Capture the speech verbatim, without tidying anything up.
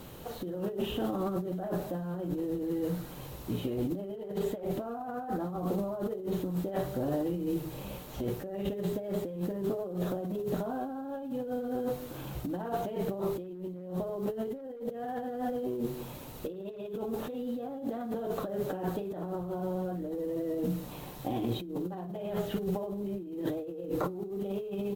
sur le champ de bataille. Je ne sais pas l'endroit de son cercueil. Ce que je sais, c'est que votre mitraille m'a fait porter une robe de deuil. Et l'on priait dans notre cathédrale. Un jour ma mère sous vos murs est coulée.